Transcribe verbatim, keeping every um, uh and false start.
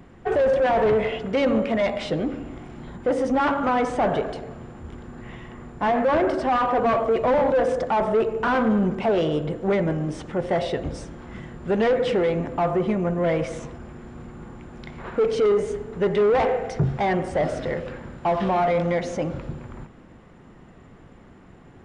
This rather dim connection, this is not my subject. I'm going to talk about the oldest of the unpaid women's professions, the nurturing of the human race, which is the direct ancestor of modern nursing.